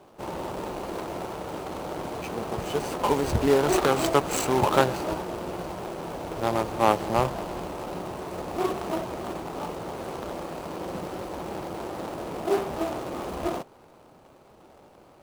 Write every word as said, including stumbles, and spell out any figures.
Musimy to wszystko wyzbierać, każda pszczółka jest dla nas ważna.